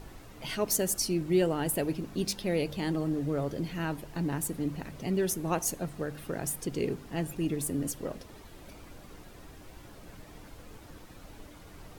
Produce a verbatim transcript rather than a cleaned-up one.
helps us to realize that we can each carry a candle in the world and have a massive impact. And there's lots of work for us to do as leaders in this world.